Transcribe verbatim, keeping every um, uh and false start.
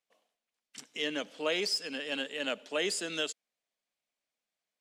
in a place in a, in a, in a place in this